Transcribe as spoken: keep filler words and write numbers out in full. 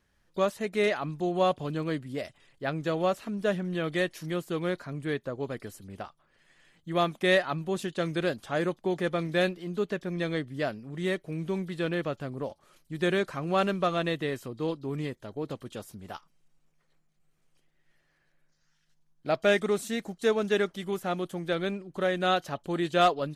세계 안보와 번영을 위해 양자와 삼자 협력의 중요성을 강조했다고 밝혔습니다. 이와 함께 안보실장들은 자유롭고 개방된 인도태평양을 위한 우리의 공동 비전을 바탕으로 유대를 강화하는 방안에 대해서도 논의했다고 덧붙였습니다. 라파엘 그로시 국제원자력기구 사무총장은 우크라이나 자포리자 원